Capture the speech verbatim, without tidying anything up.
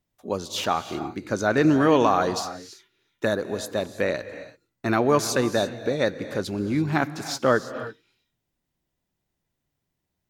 was shocking because I didn't realize that it was that bad. And I will say that bad because when you have to start